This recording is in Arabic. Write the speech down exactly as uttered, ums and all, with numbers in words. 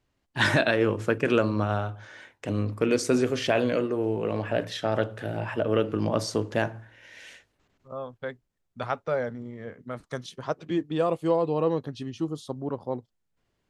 ايوه، فاكر لما كان كل استاذ يخش علينا يقول له لو ما حلقتش شعرك هحلقه لك بالمقص وبتاع. اه فاكر. ده حتى يعني ما كانش حد بي... بيعرف يقعد وراه، ما كانش بيشوف السبورة خالص.